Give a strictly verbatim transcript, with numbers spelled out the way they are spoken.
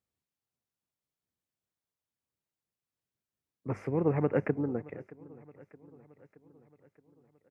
بس برضه بحب اتاكد منك يعني.